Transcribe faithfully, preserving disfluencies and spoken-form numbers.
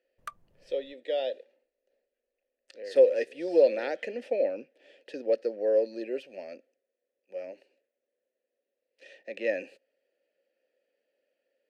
So you've got... So if you will not conform to what the world leaders want, well, again,